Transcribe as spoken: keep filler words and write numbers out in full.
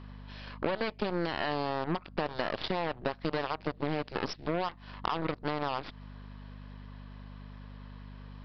ولكن مقتل شاب خلال عطلة نهاية الأسبوع عمره اثنين وعشرين